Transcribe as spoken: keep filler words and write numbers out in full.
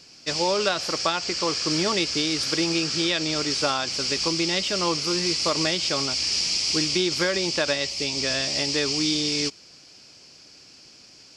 The whole astroparticle community is bringing here new results. The combination of this information will be very interesting, uh, and uh, we